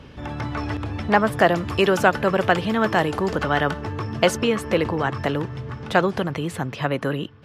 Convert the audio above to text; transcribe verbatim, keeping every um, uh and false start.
నమస్కారం. ఈరోజు అక్టోబర్ పదిహేనవ తారీఖు బుధవారం. ఎస్బీఎస్ తెలుగు వార్తలు చదువుతున్నది సంధ్యావేదూరి.